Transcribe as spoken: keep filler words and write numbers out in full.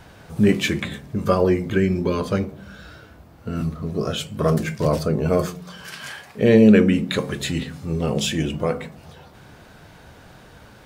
Nature Valley grain bar thing, and I've got this brunch bar thing to have, and a wee cup of tea, and that'll see us back.